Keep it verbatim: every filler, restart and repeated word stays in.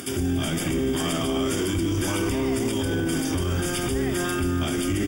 I keep my eyes wide open all the time. I keep